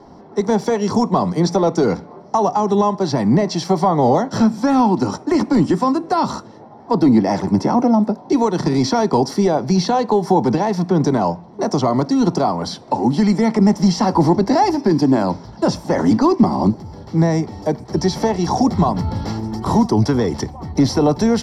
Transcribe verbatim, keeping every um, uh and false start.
Ik ben Ferry Goedman, installateur. Alle oude lampen zijn netjes vervangen, hoor. Geweldig. Lichtpuntje van de dag. Wat doen jullie eigenlijk met die oude lampen? Die worden gerecycled via wecycle voor bedrijven punt n l. Net als armaturen trouwens. Oh, jullie werken met wecycle voor bedrijven punt n l. Dat is very good, man. Nee, het, het is Ferry Goedman. Goed om te weten. Installateurs